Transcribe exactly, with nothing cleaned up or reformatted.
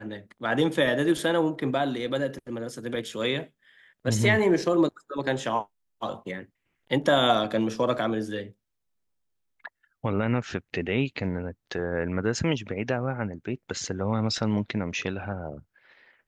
هناك. بعدين في اعدادي وثانوي ممكن بقى اللي ايه بدات المدرسه تبعد شويه، بس مهم. يعني مشوار المدرسه ده ما كانش عائق يعني. انت كان مشوارك عامل ازاي؟ والله انا في ابتدائي كانت المدرسه مش بعيده قوي عن البيت، بس اللي هو مثلا ممكن امشي لها